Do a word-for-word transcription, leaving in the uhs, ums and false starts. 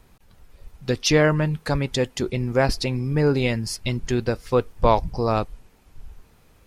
The chairman committed to investing millions into the football club.